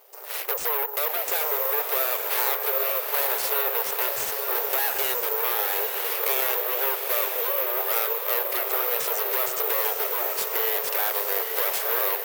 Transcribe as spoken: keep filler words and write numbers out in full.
And so every time we look up how can we plan a service, it's with that end in mind. And we hope that you um, are doing this as a guest today, that you experience God in a fresh way.